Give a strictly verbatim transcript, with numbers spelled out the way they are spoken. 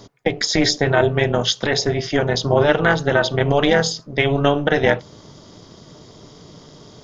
Existen al menos tres ediciones modernas de las memorias de un hombre de acción.